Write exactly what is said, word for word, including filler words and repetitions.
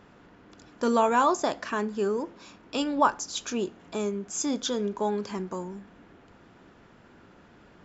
The Laurels At Cairnhill, Eng Watt Street and Ci Zheng Gong Temple